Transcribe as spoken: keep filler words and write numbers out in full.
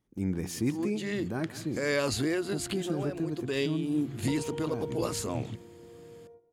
Imbecile é, às vezes, que não é muito bem vista pela população.